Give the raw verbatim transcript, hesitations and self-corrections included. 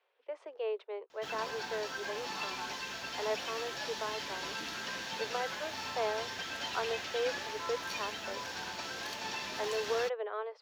This engagement without reserve remains promise, and I promise to abide by it, is my first fail on the faith of a good Catholic, and the word of an honest